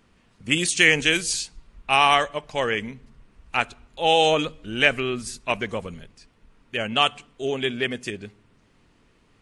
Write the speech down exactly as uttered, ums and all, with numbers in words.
These changes are occurring at all levels of the government. They are not only limited